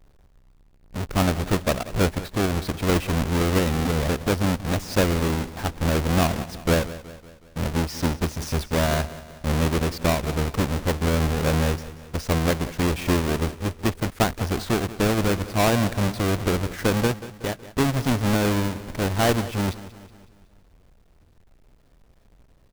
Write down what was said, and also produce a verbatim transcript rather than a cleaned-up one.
we kind of talk about that perfect storm situation that we're in, where it doesn't necessarily happen overnight, but you know, we see businesses where you know, maybe they start with a recruitment problem, or then there's, there's some regulatory issue, or there's different factors that sort of build over time and come to a bit of a trend. Yeah. Interesting to know, okay, how did you